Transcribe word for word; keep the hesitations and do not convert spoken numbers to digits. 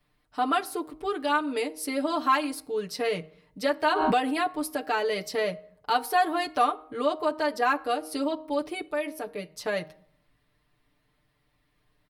हमर सुखपुर गाममे सेहो हाई इस्कूल छै जतय बढ़िआँ पुस्तकालय छै, अवसर होय तँ लोक ओतय जा कऽ सेहो पोथी पढ़ि सकैत छथि।